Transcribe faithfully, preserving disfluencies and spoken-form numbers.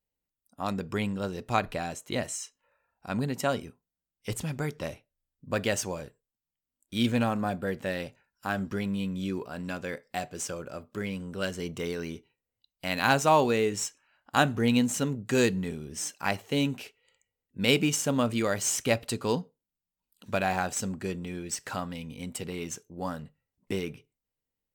on the Bring Lily podcast, yes, I'm going to tell you, it's my birthday. But guess what? Even on my birthday, I'm bringing you another episode of Bring Gleze Daily. And as always, I'm bringing some good news. I think maybe some of you are skeptical, but I have some good news coming in today's one big